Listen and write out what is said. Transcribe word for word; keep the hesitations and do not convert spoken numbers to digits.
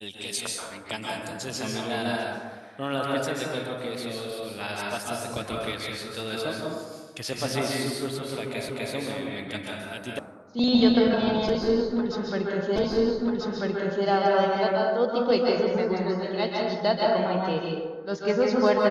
El queso, me encanta. Entonces a mí la, bueno, las pizzas de cuatro quesos, las pastas de cuatro quesos y todo eso, que sepa si es súper, súper a queso, queso, me, me encanta. ¿A ti también? Sí, yo también soy súper, súper quesera, soy súper, súper quesera, o sea, de verdad, todo tipo de quesos me gustan, desde que era chiquita, como de que los quesos fuertes.